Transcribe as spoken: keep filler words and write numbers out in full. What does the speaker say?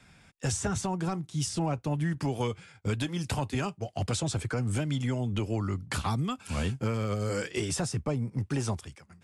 cinq cents grammes qui sont attendus pour euh, deux mille trente et un. Bon, en passant, ça fait quand même vingt millions d'euros le gramme. Oui. Euh, et ça, c'est pas une, une plaisanterie quand même.